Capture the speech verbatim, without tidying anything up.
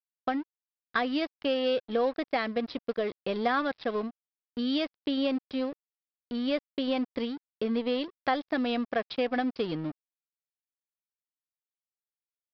I S K A ലോക ചാമ്പ്യൻഷിപ്പുകൾ എല്ലാ വർഷവും E S P N two, E S P N three എന്നിവയിൽ തത്സമയം പ്രക്ഷേപണം ചെയ്യുന്നു.